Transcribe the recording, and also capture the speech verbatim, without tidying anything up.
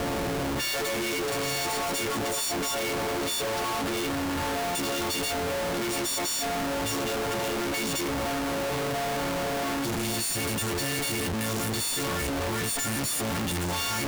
Transform you are